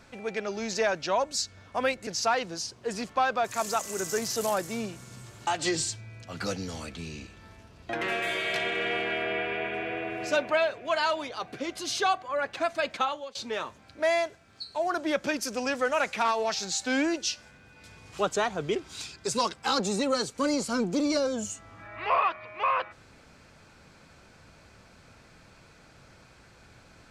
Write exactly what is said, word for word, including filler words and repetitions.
we're going to lose our jobs. I mean, it can save us, as if Bobo comes up with a decent idea. I just... I got an idea. So, bro, what are we, a pizza shop or a cafe car wash now? Man, I want to be a pizza deliverer, not a car wash and stooge. What's that, Habib? It's like Al Jazeera's funniest home videos. Mott, Mott!